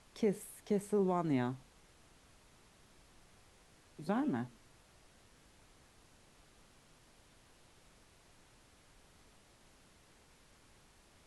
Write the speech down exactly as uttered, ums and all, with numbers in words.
Kes, Castlevania. Güzel mi?